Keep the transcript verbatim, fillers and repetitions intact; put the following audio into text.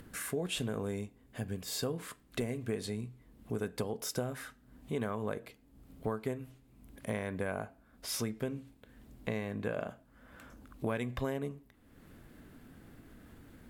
fortunately have been so dang busy with adult stuff, you know, like working and uh, sleeping and uh, wedding planning,